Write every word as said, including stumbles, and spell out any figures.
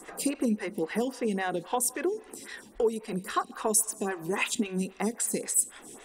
keeping people healthy and out of hospital, or you can cut costs by rationing the access